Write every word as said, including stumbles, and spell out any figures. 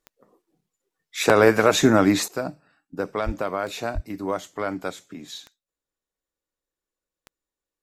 Xalet racionalista de planta baixa i dues plantes pis.